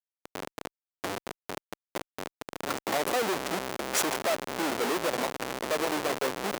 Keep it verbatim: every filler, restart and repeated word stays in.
Enfin, le tout s'exploite plus légèrement, favorisant ainsi